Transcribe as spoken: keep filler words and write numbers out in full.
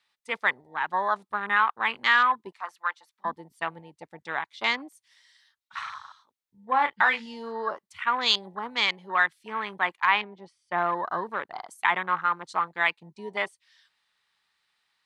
different level of burnout right now because we're just pulled in so many different directions. What are you telling women who are feeling like I'm just so over this? I don't know how much longer I can do this.